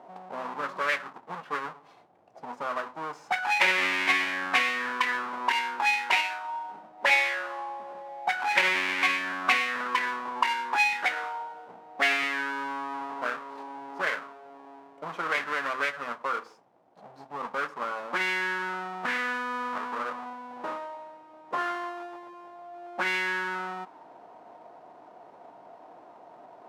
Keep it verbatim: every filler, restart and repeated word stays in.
Well, we're going to start with the intro. It's going to sound like this.